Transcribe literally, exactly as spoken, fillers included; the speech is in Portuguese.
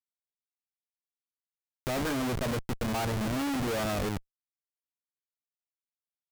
Sabe onde estava se marinhando a